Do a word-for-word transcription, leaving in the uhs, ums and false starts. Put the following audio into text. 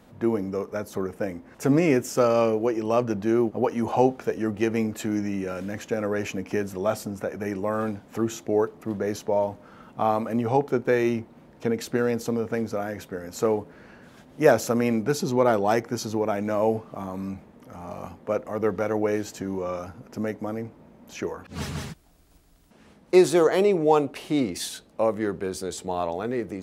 doing th that sort of thing. To me, it's uh, what you love to do, what you hope that you're giving to the uh, next generation of kids, the lessons that they learn through sport, through baseball, um, and you hope that they can experience some of the things that I experienced. So, yes, I mean, this is what I like, this is what I know, um, uh, but are there better ways to, uh, to make money? Sure. Is there any one piece of your business model, any of these